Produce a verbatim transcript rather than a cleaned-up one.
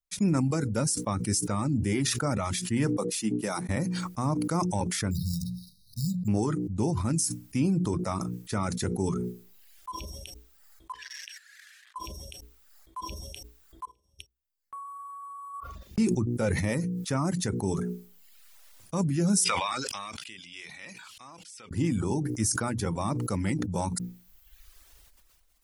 प्रश्न नंबर दस, पाकिस्तान देश का राष्ट्रीय पक्षी क्या है? आपका ऑप्शन मोर, दो हंस, तीन तोता, चार चकोर। उत्तर है चार चकोर। अब यह सवाल आपके लिए है, आप सभी लोग इसका जवाब कमेंट बॉक्स